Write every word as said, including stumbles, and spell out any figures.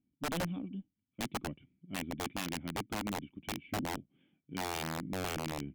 Hvordan har du det? Rigtig godt. Altså det er klart, jeg har det ikke godt med at diskutere syv år, øh, men øh,